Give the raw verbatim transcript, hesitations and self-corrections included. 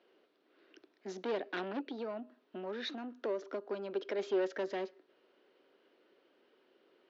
Сбер, а мы пьем. Можешь нам тост какой-нибудь красивый сказать?